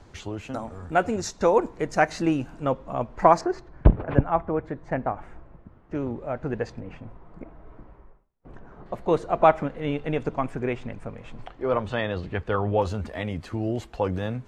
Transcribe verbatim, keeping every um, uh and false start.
Solution? No, or? Nothing is stored. It's actually you know, uh, processed, and then afterwards it's sent off to uh, to the destination. Okay. Of course, apart from any, any of the configuration information. Yeah, what I'm saying is, like, if there wasn't any tools plugged in,